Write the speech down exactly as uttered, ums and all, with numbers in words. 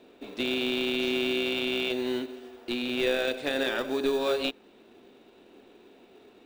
الدين إياك نعبد وإياك